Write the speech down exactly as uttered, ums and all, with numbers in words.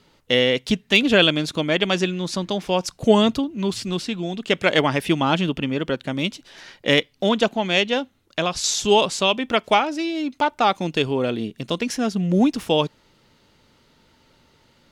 é, que tem já elementos de comédia, mas eles não são tão fortes quanto no, no segundo, que é, pra, é uma refilmagem do primeiro praticamente, é, onde a comédia ela so, sobe para quase empatar com o terror ali. Então tem cenas muito fortes.